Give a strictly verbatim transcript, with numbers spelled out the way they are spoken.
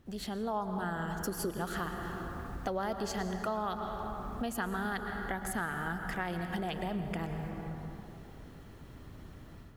ดิฉันลองมาสุดๆแล้วค่ะแต่ว่าดิฉันก็ไม่สามารถรักษาใครในแผนกได้เหมือนกัน